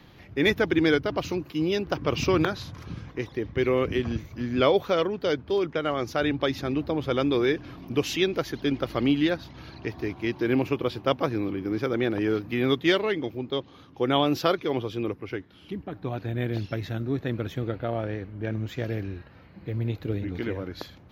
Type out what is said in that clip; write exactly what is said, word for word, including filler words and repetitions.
En esta primera etapa son quinientas personas, este, pero el, la hoja de ruta de todo el plan Avanzar en Paysandú, estamos hablando de doscientas setenta familias, este, que tenemos otras etapas donde la Intendencia también ha ido adquiriendo tierra en conjunto con Avanzar, que vamos haciendo los proyectos. ¿Qué impacto va a tener en Paysandú esta inversión que acaba de, de anunciar el, el ministro de Industria? ¿Qué le parece?